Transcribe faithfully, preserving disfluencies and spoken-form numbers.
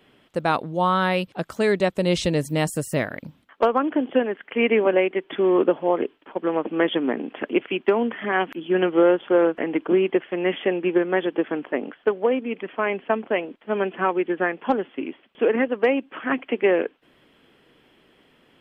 about why a clear definition is necessary. Well, one concern is clearly related to the whole problem of measurement. If we don't have a universal and agreed definition, we will measure different things. The way we define something determines how we design policies. So it has a very practical